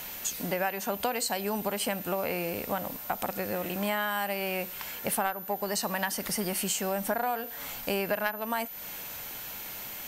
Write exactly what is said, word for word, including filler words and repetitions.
de varios autores. Hai un, por exemplo, eh, bueno, aparte de o limiar e eh, falar un pouco desa homenaxe que se lle fixo en Ferrol, eh, Bernardo Maiz